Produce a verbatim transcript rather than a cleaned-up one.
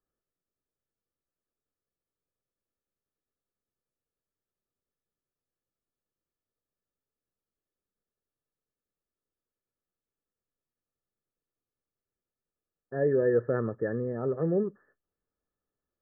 ايوه ايوه فاهمك، يعني على العموم